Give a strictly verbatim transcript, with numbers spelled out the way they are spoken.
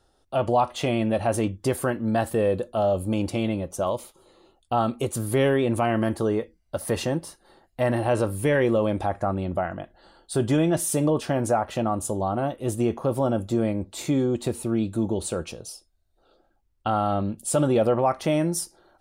a blockchain that has a different method of maintaining itself. Um, it's very environmentally efficient and it has a very low impact on the environment. So doing a single transaction on Solana is the equivalent of doing two to three Google searches. Um, some of the other blockchains